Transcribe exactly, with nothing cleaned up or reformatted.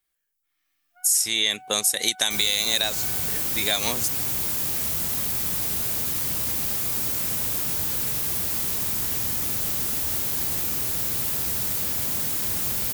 Sí, entonces, y también era, digamos,